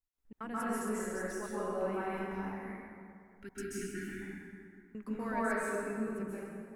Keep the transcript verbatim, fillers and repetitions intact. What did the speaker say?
not as whispers swallow my empire, but together, in chorus with the movements of